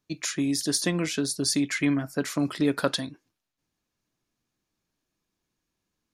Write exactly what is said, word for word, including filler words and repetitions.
Seed trees distinguishes the seed tree method from clear cutting.